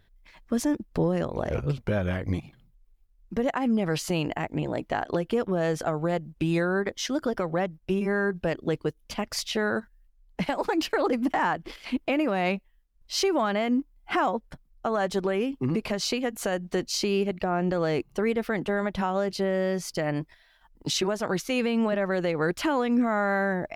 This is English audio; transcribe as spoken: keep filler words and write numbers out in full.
It wasn't boil-like. Yeah, it was bad acne. But I've never seen acne like that. Like, it was a red beard. She looked like a red beard, but like with texture. It looked really bad. Anyway, she wanted help, allegedly, mm-hmm. because she had said that she had gone to like three different dermatologists and she wasn't receiving whatever they were telling her.